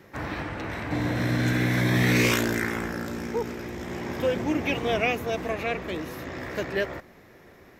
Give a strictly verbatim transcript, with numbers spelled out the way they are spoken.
В той бургерной разная прожарка есть, котлет.